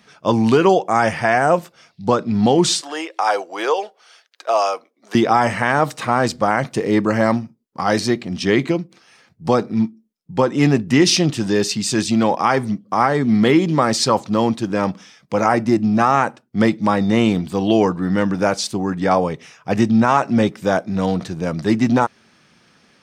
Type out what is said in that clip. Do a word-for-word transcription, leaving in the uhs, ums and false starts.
A little I have, but mostly I will. Uh, the I have ties back to Abraham, Isaac, and Jacob. But, but in addition to this, he says, you know, I've, I made myself known to them, but I did not make my name, the Lord. Remember, that's the word Yahweh. I did not make that known to them. They did not.